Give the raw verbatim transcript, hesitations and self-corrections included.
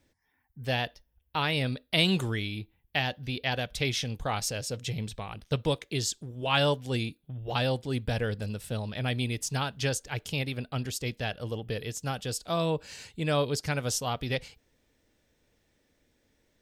that I am angry at the adaptation process of James Bond. The book is wildly, wildly better than the film. And I mean, it's not just, I can't even understate that a little bit. It's not just, oh, you know, it was kind of a sloppy day.